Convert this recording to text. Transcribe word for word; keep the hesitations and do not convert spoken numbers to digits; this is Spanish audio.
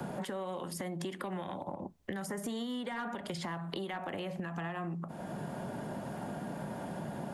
mucho sentir como, no sé si ira, porque ya ira por ahí es una palabra